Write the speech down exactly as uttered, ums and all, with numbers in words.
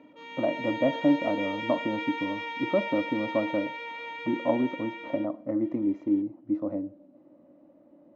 like the best kinds are the not famous people, because the famous ones right, they always always plan out everything they say beforehand.